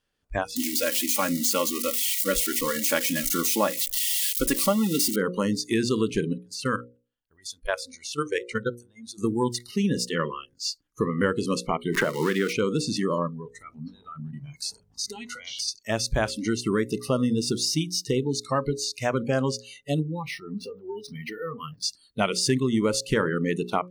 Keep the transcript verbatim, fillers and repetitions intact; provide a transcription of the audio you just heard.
Passengers actually find themselves with a respiratory infection after a flight. But the cleanliness of airplanes is a legitimate concern. A recent passenger survey turned up the names of the world's cleanest airlines. From America's most popular travel radio show, this is your R M World Travel Minute. I'm Rudy Maxton. Skytrax asked passengers to rate the cleanliness of seats, tables, carpets, cabin panels, and washrooms on the world's major airlines. Not a single U S carrier made the top